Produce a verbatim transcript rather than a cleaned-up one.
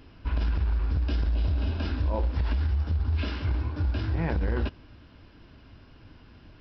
Oh. Man, they're